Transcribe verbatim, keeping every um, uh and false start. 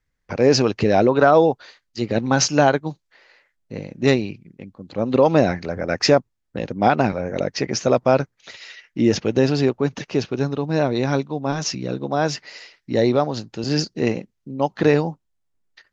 Parece, o el que ha logrado llegar más largo, eh, de ahí encontró Andrómeda, la galaxia hermana, la galaxia que está a la par, y después de eso se dio cuenta que después de Andrómeda había algo más y algo más, y ahí vamos. Entonces, eh, no creo